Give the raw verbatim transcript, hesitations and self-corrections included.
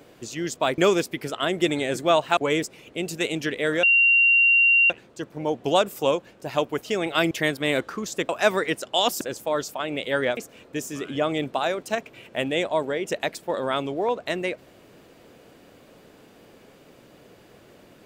is used by, I know this because I'm getting it as well, how waves into the injured area to promote blood flow to help with healing. I'm transmitting acoustic. However, it's awesome as far as finding the area. This is Youngin Biotech, and they are ready to export around the world, and they